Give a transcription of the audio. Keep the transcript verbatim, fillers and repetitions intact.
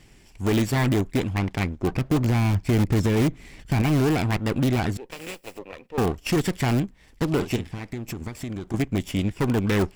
Với lý do điều kiện hoàn cảnh của các quốc gia trên thế giới, khả năng nối lại hoạt động đi lại giữa các nước và vùng lãnh thổ chưa chắc chắn, tốc độ triển khai tiêm chủng vaccine ngừa covid mười chín không đồng đều